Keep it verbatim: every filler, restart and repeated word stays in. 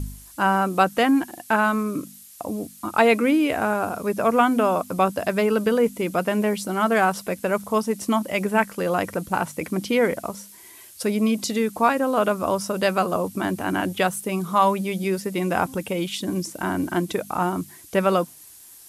Uh, but then um, I agree uh, with Orlando about the availability, but then there's another aspect that, of course, it's not exactly like the plastic materials. So you need to do quite a lot of also development and adjusting how you use it in the applications and, and to um, develop